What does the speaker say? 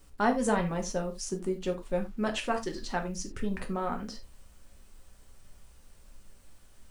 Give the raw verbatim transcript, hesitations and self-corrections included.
I resign myself, said the geographer, much flattered at having supreme command.